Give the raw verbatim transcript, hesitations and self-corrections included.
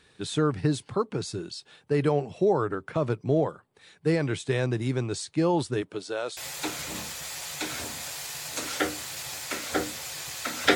to serve his purposes. They don't hoard or covet more. They understand that even the skills they possess